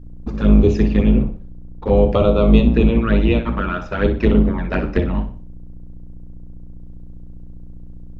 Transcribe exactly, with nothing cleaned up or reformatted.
de ese género, como para también tener una guía para saber qué recomendarte, ¿no?